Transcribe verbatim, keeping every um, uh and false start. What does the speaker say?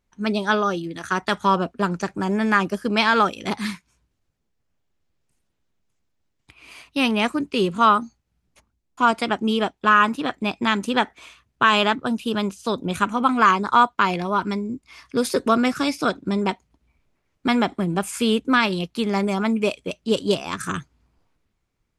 มันยังอร่อยอยู่นะคะแต่พอแบบหลังจากนั้นนานๆก็คือไม่อร่อยแล้วอย่างเนี้ยคุณตีพอพอจะแบบมีแบบร้านที่แบบแนะนำที่แบบไปแล้วบางทีมันสดไหมคะเพราะบางร้านนะอ้อไปแล้วอ่ะมันรู้สึกว่าไม่ค่อยสดมันแบบมันแบบเหมือนแบบฟรีซใหม่อย่างเงี้ยกินแล้วเนื้อมันแหวะแหวะแหยะแหยะอะค่ะ